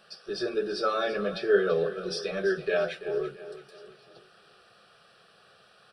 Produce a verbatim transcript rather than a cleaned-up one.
is in the design and material of the standard dashboard.